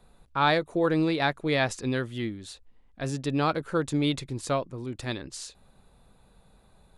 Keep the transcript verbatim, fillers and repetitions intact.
I accordingly acquiesced in their views, as it did not occur to me to consult the lieutenants.